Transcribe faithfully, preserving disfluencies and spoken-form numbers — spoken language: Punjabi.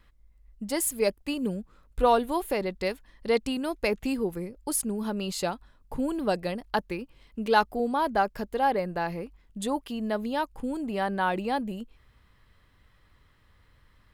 ਜਿਸ ਵਿਅਕਤੀ ਨੂੰ ਪ੍ਰੋਲਵੋਫੇਰੇਟਿਵ ਰੈਟੀਨੋਪੈਥੀ ਹੋਵੇ, ਉਸ ਨੂੰ ਹਮੇਸ਼ਾ ਖੂਨ ਵਗਣ ਅਤੇ ਗਲਾਕੋਮਾ ਦਾ ਖ਼ਤਰਾ ਰਹਿੰਦਾ ਹੈ, ਜੋ ਕਿ ਨਵੀਆਂ ਖੂਨ ਦੀਆਂ ਨਾੜੀਆਂ ਦੀ